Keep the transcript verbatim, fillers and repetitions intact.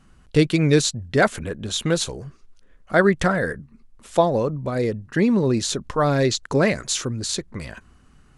Taking this definite dismissal, I retired, followed by a dreamily surprised glance from the sick man.